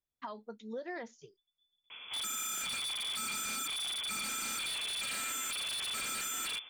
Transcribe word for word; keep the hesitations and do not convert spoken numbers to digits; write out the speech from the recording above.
help with literacy.